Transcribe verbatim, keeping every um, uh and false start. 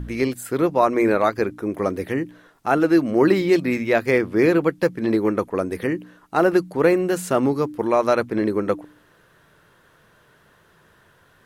சிறுபான்மையினராக இருக்கும் குழந்தைகள் அல்லது மொழியியல் ரீதியாக வேறுபட்ட பின்னணி கொண்ட குழந்தைகள் அல்லது குறைந்த சமூக பொருளாதார பின்னணி கொண்ட